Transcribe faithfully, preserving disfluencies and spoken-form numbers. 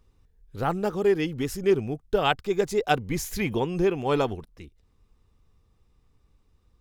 রান্নাঘরের এই বেসিনের মুখটা আটকে গেছে আর বিশ্রী গন্ধের ময়লা ভর্তি।